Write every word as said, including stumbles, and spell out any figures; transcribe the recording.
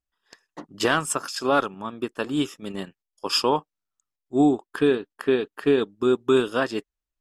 Жан сакчылар Мамбеталиев менен кошо У К К К Б Бга жетти.